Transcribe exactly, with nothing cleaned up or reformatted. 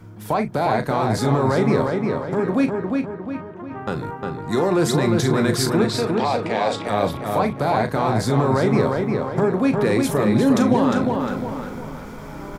Fight Back, Fight back on Zoomer Radio. Radio. Heard week, heard week, heard week. You're listening, You're listening to an exclusive to an podcast, podcast of Fight Back, Fight back on Zoomer Radio. Radio. Heard weekdays, weekdays from noon to one.